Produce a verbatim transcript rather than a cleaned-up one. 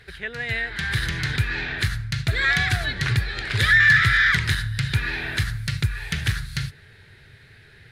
खेल रहे हैं।